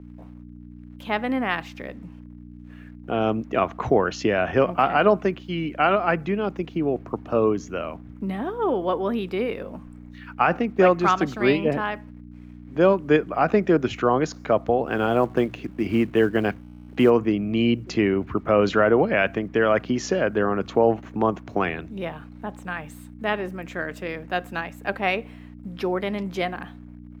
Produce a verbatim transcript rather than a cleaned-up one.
Kevin and Astrid. Um, of course, yeah. He'll. Okay. I, I don't think he. I. I do not think he will propose, though. No. What will he do? I think they'll like just promise agree. Ring type? They'll. They, I think they're the strongest couple, and I don't think he. They're gonna feel the need to propose right away. I think they're like he said. They're on a twelve month plan. Yeah, that's nice. That is mature too. That's nice. Okay, Jordan and Jenna.